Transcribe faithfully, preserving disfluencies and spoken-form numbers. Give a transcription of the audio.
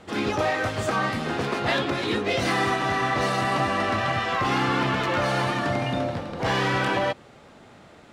Will you wear up the sign? And will you be there?